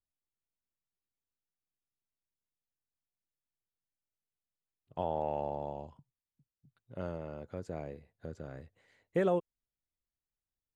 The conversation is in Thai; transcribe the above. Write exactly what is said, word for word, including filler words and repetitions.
อ๋ออ่าเข้าใจเข้าใจเฮ้เรา